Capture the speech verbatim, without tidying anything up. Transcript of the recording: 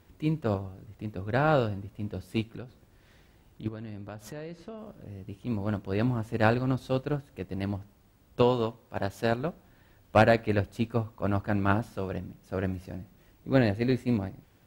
distintos, distintos grados, en distintos ciclos. Y bueno, en base a eso eh, dijimos, bueno, podíamos hacer algo nosotros, que tenemos todo para hacerlo, para que los chicos conozcan más sobre, sobre Misiones. Y bueno, y así lo hicimos.